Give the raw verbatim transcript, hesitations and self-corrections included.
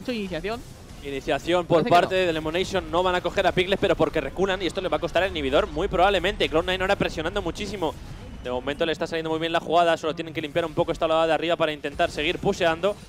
Su iniciación. Iniciación por parte no. de Lemonation. No van a coger a Piglet, pero porque reculan y esto le va a costar el inhibidor muy probablemente. Cloud nine ahora presionando muchísimo. De momento le está saliendo muy bien la jugada. Solo tienen que limpiar un poco esta oleada de arriba para intentar seguir pusheando.